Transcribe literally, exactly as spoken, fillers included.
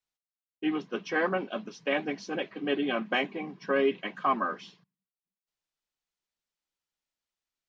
He was the chairman of the Standing Senate Committee on Banking, Trade and Commerce.